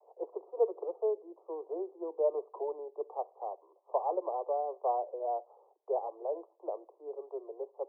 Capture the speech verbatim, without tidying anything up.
Es gibt viele Begriffe, die zu Silvio Berlusconi gepasst haben. Vor allem aber war er der am längsten amtierende Ministerpräsident